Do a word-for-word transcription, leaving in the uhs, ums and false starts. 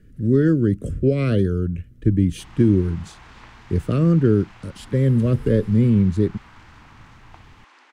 We're required to be stewards. If I understand what that means, it